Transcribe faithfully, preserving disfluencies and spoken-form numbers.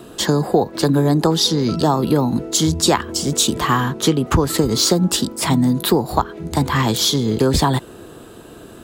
车祸，整个人都是要用支架支起他支离破碎的身体才能作画，但他还是留下了